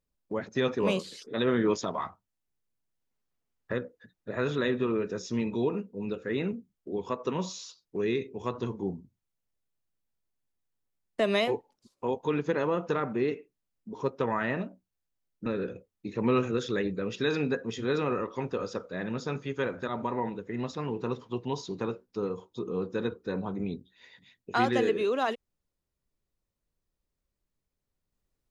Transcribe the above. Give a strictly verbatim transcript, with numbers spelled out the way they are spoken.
واحتياطي برضه، ماشي. غالبا بيبقوا سبعه. حلو. ال حداشر لعيب دول بيبقوا متقسمين جون ومدافعين وخط نص وايه وخط هجوم. تمام. هو هو كل فرقه بقى بتلعب بايه، بخطه معينه يكملوا ال حداشر لعيب ده. مش لازم ده مش لازم الارقام تبقى ثابته. يعني مثلا في فرق بتلعب باربع مدافعين مثلا وثلاث خطوط نص وثلاث ثلاث مهاجمين. في اه، ده اللي ل- بيقولوا عليه